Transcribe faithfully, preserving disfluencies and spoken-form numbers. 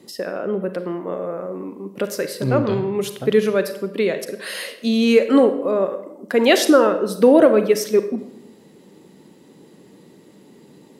ну, в этом э, процессе, ну, да, да, может да. переживать твой приятель. И, ну, э, конечно, здорово, если